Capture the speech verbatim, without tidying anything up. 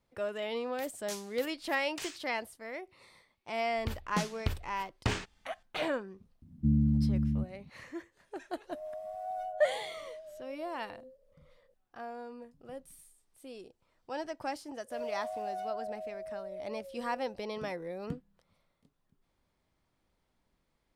go there anymore, so I'm really trying to transfer. And I work at Chick-fil-A. So yeah, um, let's see. One of the questions that somebody asked me was, what was my favorite color? And if you haven't been in my room,